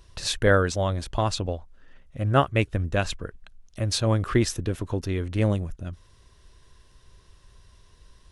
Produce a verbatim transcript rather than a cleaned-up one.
to spare as long as possible and not make them desperate, and so increase the difficulty of dealing with them.